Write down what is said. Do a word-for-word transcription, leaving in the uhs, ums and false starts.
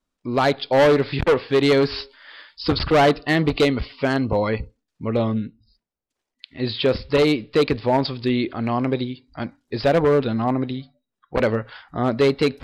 liked all of your videos, subscribed and became a fanboy. Maar dan is just they take advantage of the anonymity. Uh, is that a word? Anonymity? Whatever. Uh, they take